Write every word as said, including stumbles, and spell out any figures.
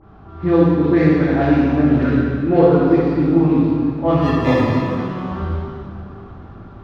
killed Hussein bin Ali and more than sixty wounds on his body.